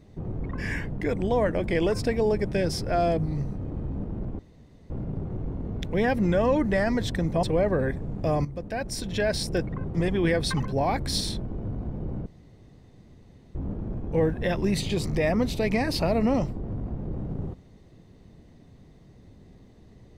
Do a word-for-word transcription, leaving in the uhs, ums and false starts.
Good Lord. Okay, let's take a look at this. Um, we have no damaged components whatsoever, um, but that suggests that maybe we have some blocks. Or at least just damaged, I guess. I don't know.